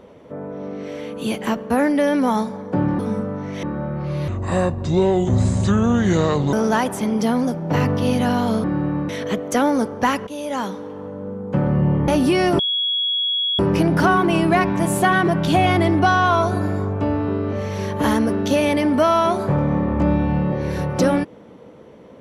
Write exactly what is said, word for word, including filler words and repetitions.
Yeah, I burned them all. I blow through yellow the lights and don't look back at all. I don't look back at all. Hey, you can call me reckless, I'm a cannonball. I'm a cannonball. Don't